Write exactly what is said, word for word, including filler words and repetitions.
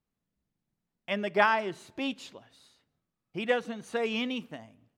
And the guy is speechless. He doesn't say anything.